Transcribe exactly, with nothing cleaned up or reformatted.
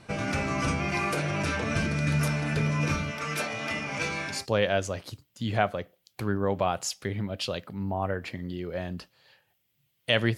Display as like you have like three robots pretty much like monitoring you, and every